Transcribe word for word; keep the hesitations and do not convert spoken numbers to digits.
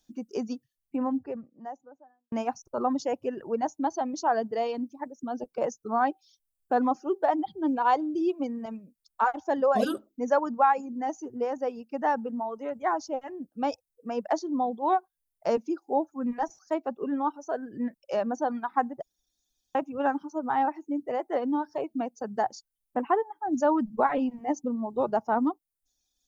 بتتأذي، في ممكن ناس مثلا ان يحصل لها مشاكل، وناس مثلا مش على درايه ان في حاجه اسمها ذكاء اصطناعي. فالمفروض بقى ان احنا نعلي من عارفه اللي هو ايه، نزود وعي الناس اللي هي زي كده بالمواضيع دي، عشان ما ما يبقاش الموضوع فيه خوف والناس خايفه تقول ان هو حصل مثلا، حد خايف يقول انا حصل معايا واحد اتنين تلاته لان هو خايف ما يتصدقش. فالحل ان احنا نزود وعي الناس بالموضوع ده، فاهمه؟